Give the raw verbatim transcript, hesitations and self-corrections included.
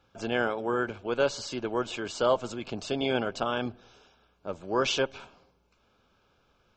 God's inerrant word with us to see the words for yourself as we continue in our time of worship.